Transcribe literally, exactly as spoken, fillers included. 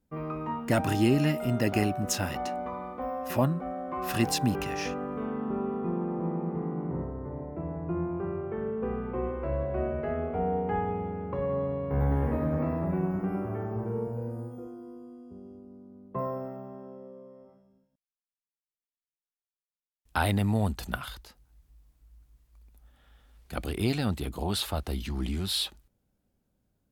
Gabriele in der gelben Zeit von Fritz Miekesch. Eine Mondnacht. Gabriele und ihr Großvater Julius